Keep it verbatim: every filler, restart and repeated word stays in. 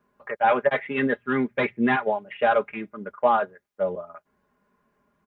Because I was actually in this room facing that wall, and the shadow came from the closet. So uh,